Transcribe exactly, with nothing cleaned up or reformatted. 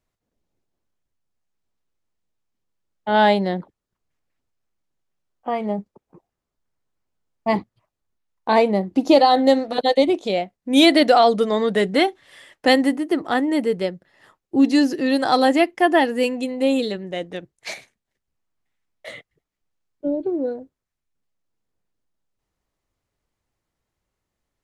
Aynen. Aynen. Heh, aynen. Bir kere annem bana dedi ki, niye dedi aldın onu dedi. Ben de dedim anne dedim. Ucuz ürün alacak kadar zengin değilim dedim. Doğru mu?